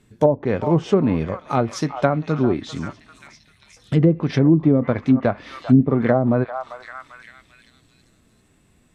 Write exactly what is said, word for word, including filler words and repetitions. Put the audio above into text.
poker rossonero al settantaduesimo. Ed eccoci all'ultima partita in programma